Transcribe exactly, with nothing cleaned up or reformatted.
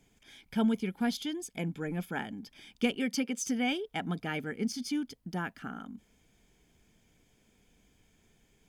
Come with your questions and bring a friend. Get your tickets today at MacGyver Institute dot com.